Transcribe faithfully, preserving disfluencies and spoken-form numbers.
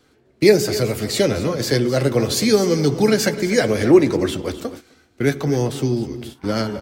piensa, se reflexiona, ¿no? Es el lugar reconocido en donde ocurre esa actividad. No es el único, por supuesto, pero es como su, la, la,